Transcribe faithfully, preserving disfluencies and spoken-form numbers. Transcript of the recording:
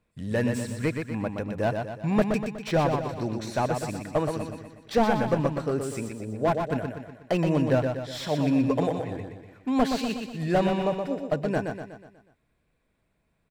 Lunch break ꯃꯇꯝꯗ ꯃꯇꯤꯛ ꯆꯥꯕ ꯈꯨꯗꯣꯡꯆꯥꯕꯁꯤꯡ ꯑꯃꯁꯨꯡ ꯆꯥꯅꯕ ꯃꯈꯜꯁꯤꯡ ꯋꯥꯠꯄꯅ ꯑꯩꯉꯣꯟꯗ ꯁꯥꯎꯅꯤꯡꯕ ꯑꯃ ꯑꯣꯏꯍꯜꯂꯦ꯫ ꯃꯁꯤ ꯂꯝ ꯃꯄꯨ ꯑꯗꯨꯅ